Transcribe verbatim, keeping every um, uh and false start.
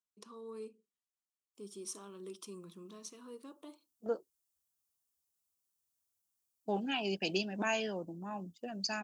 Thôi, thì chỉ sợ là lịch trình của chúng ta sẽ hơi gấp đấy. Dự bốn ngày thì phải đi máy bay rồi, đúng không? Chứ làm sao